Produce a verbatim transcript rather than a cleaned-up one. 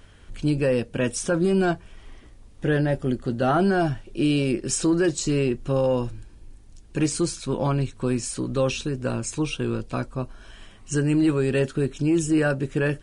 Knjiga je predstavljena pre nekoliko dana i sudeći po prisustvu onih koji su došli da slušaju o tako zanimljivoj i retkoj knjizi, ja bih rekla